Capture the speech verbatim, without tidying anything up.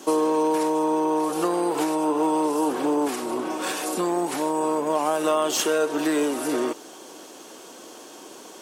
نوح على شبل